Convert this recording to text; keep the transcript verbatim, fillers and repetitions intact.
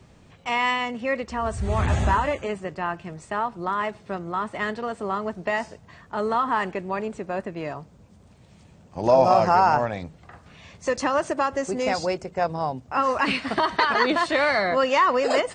And here to tell us more about it is the dog himself, live from Los Angeles, along with Beth. Aloha, and good morning to both of you. Aloha, Aloha. Good morning. So tell us about this we news. We can't wait to come home. Oh, are you sure? Well, yeah, we missed